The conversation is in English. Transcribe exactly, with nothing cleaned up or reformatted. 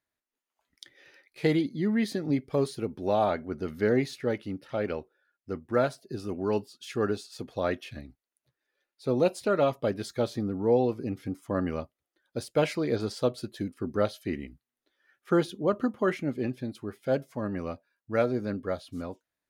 Katie, you recently posted a blog with the very striking title, "The Breast is the World's Shortest Supply Chain." So let's start off by discussing the role of infant formula, especially as a substitute for breastfeeding. First, what proportion of infants were fed formula rather than breast milk?